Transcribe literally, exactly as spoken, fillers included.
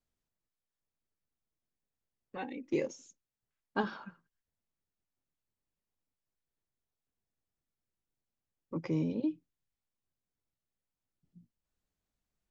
Ay, Dios. Ah, ok.